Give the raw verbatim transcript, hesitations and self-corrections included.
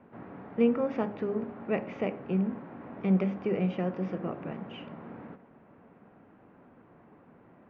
Lengkong Satu, Rucksack Inn, and Destitute and Shelter Support Branch.